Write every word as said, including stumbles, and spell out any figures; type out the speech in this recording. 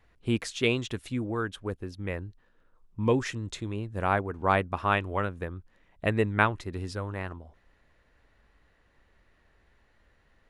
He exchanged a few words with his men, motioned to me that I would ride behind one of them, and then mounted his own animal.